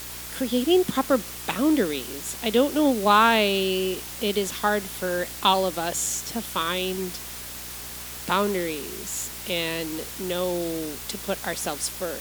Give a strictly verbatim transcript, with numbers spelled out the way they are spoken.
creating proper boundaries. I don't know why it is hard for all of us to find boundaries and know to put ourselves first.